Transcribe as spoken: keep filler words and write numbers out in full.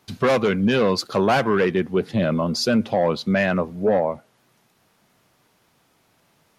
His brother Nils collaborated with him on Centaur's Man of War.